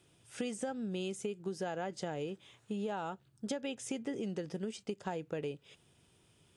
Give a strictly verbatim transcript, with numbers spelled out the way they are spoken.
Prism में से गुजारा जाए या जब एक सिद्ध इंद्रधनुष दिखाई पड़े।